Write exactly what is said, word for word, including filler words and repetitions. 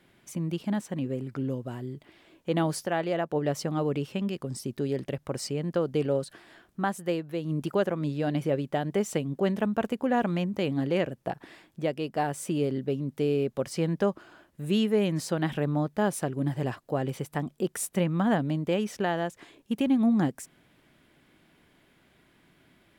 indígenas a nivel global. En Australia, la población aborigen, que constituye el tres por ciento de los más de veinticuatro millones de habitantes, se encuentran particularmente en alerta, ya que casi el veinte por ciento vive en zonas remotas, algunas de las cuales están extremadamente aisladas y tienen un acceso